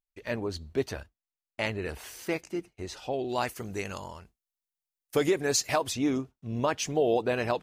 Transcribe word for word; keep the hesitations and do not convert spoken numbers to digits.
and was bitter, and it affected his whole life from then on. Forgiveness helps you much more than it helps